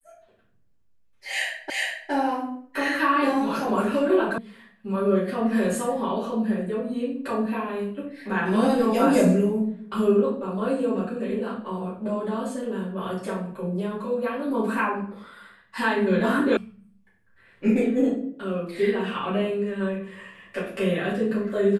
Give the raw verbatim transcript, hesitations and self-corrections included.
Ờ, Công khai, nó mọi mọi thứ rất là công, mọi người không hề xấu hổ, không hề giấu giếm, công khai. Lúc bà mới ờ, vô giấu bà giùm luôn. ừ lúc bà mới vô bà cứ nghĩ là ờ đôi đó sẽ là vợ chồng cùng nhau cố gắng đúng không, không, hai người đó đều ừ chỉ là họ đang ờ, cặp kè ở trên công ty